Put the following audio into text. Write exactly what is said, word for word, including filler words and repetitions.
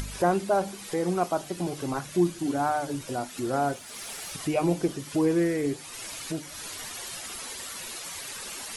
cantas ser una parte como que más cultural de la ciudad. Digamos que tú puedes